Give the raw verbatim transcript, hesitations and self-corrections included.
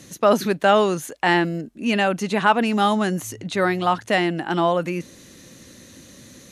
I suppose with those, um, you know, did you have any moments during lockdown and all of these